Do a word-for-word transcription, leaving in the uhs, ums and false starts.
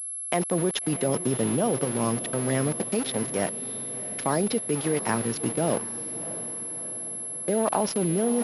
and for which we don't even know the long-term ramifications yet, trying to figure it out as we go. There are also millions